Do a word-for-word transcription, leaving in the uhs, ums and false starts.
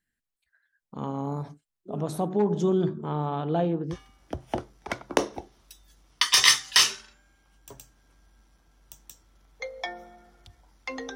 अब support zone लाई